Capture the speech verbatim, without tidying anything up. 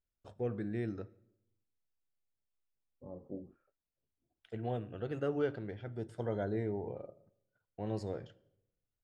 اخبار بالليل ده. معرفوش. المهم الراجل ده ابويا كان بيحب يتفرج عليه و... وانا صغير.